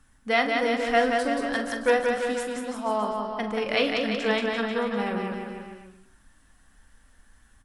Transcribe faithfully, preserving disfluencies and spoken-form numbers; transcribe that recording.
Then they fell to and spread a feast in the hall, and they ate and drank and were merry.